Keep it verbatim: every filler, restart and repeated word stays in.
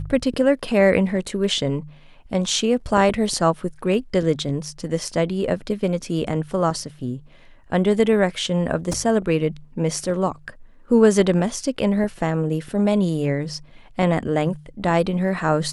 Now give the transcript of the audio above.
particular care in her tuition, and she applied herself with great diligence to the study of divinity and philosophy, under the direction of the celebrated Mister Locke, who was a domestic in her family for many years, and at length died in her house